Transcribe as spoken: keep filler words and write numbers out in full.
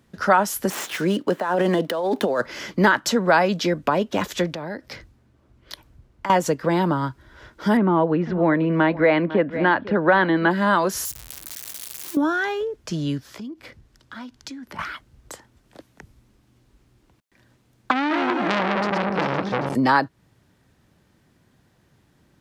Cross the street without an adult, or not to ride your bike after dark? As a grandma, I'm always warning my grandkids not to run in the house. Why do you think I do that? Not